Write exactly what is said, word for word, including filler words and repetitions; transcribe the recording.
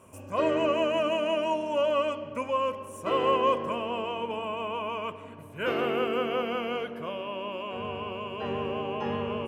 двадцатого века.